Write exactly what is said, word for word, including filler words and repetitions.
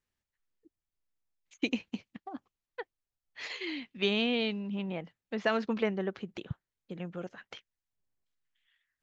Sí. Bien, genial. Estamos cumpliendo el objetivo, y lo importante.